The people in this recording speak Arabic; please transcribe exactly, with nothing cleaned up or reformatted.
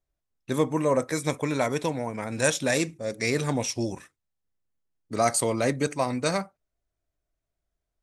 ليفربول لو ركزنا في كل لعبتهم هو ما عندهاش لعيب جاي لها مشهور. بالعكس، هو اللعيب بيطلع عندها